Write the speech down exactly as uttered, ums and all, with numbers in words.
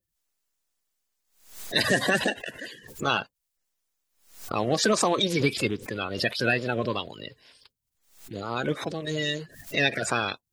まあ、まあ、面白さを維持できてるっていうのはめちゃくちゃ大事なことだもんね。なるほどね。え、なんかさ、